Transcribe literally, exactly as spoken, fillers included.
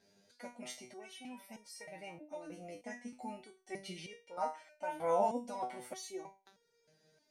que constitueixin ofensa greu a la dignitat i conducta exigible per raó de la professió.